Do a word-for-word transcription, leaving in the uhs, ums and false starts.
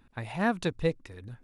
I have depicted